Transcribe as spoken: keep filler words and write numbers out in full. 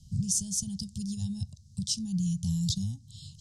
Když se zase na to podíváme očima dietáře,